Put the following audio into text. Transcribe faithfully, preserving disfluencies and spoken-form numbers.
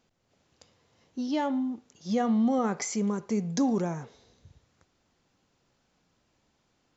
я максима ты дура